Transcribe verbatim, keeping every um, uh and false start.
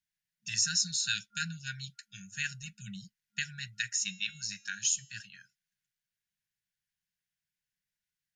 Des ascenseurs panoramiques en verre dépoli permettent d'accéder aux étages supérieurs.